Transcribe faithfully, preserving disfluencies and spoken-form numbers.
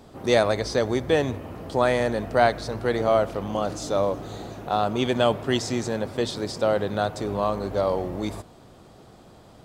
Yeah, like I said, we've been playing and practicing pretty hard for months. So um, even though preseason officially started not too long ago, we